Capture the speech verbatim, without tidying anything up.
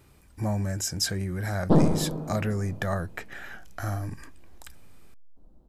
moments, and so you would have these utterly dark um,